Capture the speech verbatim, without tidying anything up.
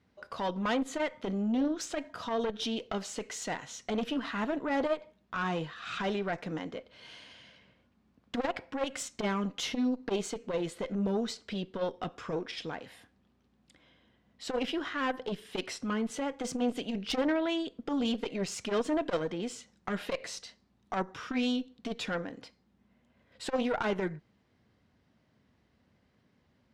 called Mindset, The New Psychology of Success. And if you haven't read it, I highly recommend it. Dweck breaks down two basic ways that most people approach life. So if you have a fixed mindset, this means that you generally believe that your skills and abilities are fixed, are predetermined. So you're either